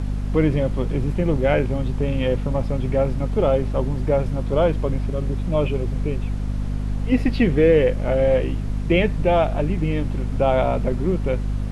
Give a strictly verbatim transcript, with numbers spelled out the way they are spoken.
Por exemplo, existem lugares onde tem é, formação de gases naturais. Alguns gases naturais podem ser alucinógenos, entende? E se tiver é, dentro da, ali dentro da, da gruta